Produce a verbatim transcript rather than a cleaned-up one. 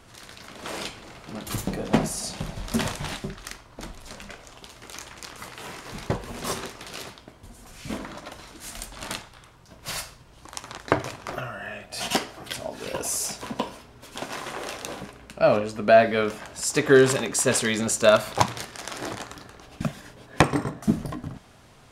My goodness. All right, what's all this? Oh, there's the bag of stickers and accessories and stuff.